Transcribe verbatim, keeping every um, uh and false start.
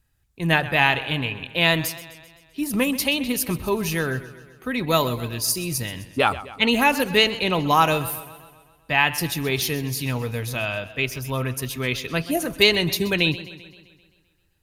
in that bad inning. And he's maintained his composure pretty well over this season. Yeah. And he hasn't been in a lot of bad situations, you know, where there's a bases loaded situation. Like, he hasn't been in too many